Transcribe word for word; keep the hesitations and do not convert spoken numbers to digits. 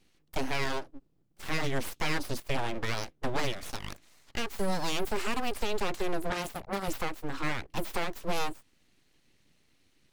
to how, how your spouse is feeling by the way you're saying. Absolutely. And so how do we change our tone of voice? It really starts in the heart. It starts with